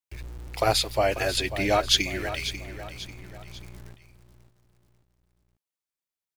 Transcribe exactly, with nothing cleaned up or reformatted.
Classified as a deoxyuridine.